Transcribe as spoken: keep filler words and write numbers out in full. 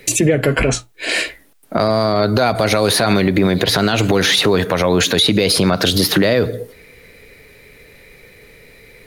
С тебя как раз. Uh, да, пожалуй, самый любимый персонаж. Больше всего, пожалуй, что себя с ним отождествляю.